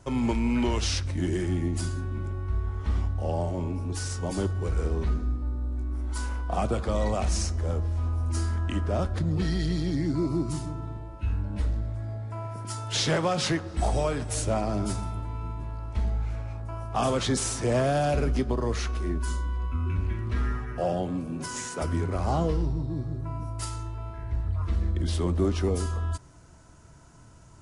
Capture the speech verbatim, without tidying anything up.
Množky on s vami byl a tak laskav i tak mil. Все ваши кольца, а ваши серьги, брошки он собирал и в сундучок